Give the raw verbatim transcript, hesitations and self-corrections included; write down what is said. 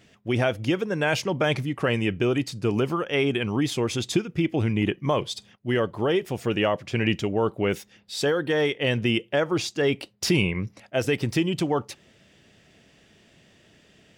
We have given the National Bank of Ukraine the ability to deliver aid and resources to the people who need it most. We are grateful for the opportunity to work with Sergei and the Everstake team as they continue to work t-